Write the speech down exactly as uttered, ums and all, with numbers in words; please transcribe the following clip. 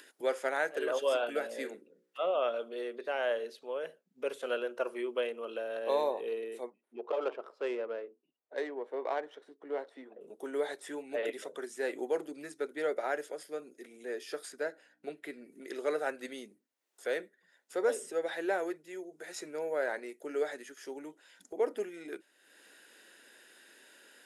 والفرعات اللي شخصيه كل واحد فيهم اه بتاع اسمه ايه بيرسونال انترفيو باين ولا اه إيه ف... مقابله شخصيه باين. ايوه فببقى عارف شخصيه كل واحد فيهم وكل واحد فيهم ممكن أيوة. يفكر ازاي، وبرده بنسبه كبيره ببقى عارف اصلا الشخص ده ممكن الغلط عند مين فاهم. فبس أيوة. بحلها ودي وبحيث ان هو يعني كل واحد يشوف شغله. وبرده ال...